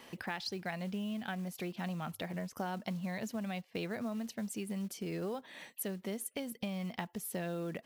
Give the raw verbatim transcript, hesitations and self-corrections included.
Crashly Grenadine on Mystery County Monster Hunters Club, and here is one of my favorite moments from season two. So this is in episode